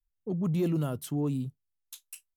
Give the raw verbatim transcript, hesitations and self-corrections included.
ogbu dị elu na-atụ oyi.